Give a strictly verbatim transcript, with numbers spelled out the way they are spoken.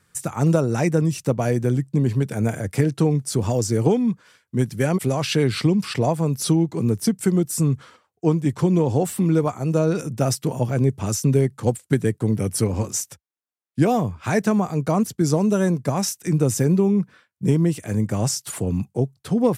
Ist der Anderl leider nicht dabei, der liegt nämlich mit einer Erkältung zu Hause rum, mit Wärmflasche, Schlumpf, Schlafanzug und einer Zipfelmützen. Und ich kann nur hoffen, lieber Anderl, dass du auch eine passende Kopfbedeckung dazu hast. Ja, heute haben wir einen ganz besonderen Gast in der Sendung, nämlich einen Gast vom Oktoberfest.